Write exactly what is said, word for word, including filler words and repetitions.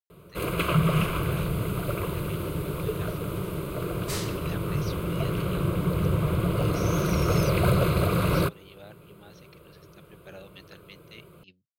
sobrellevar y más de que no se está preparado mentalmente y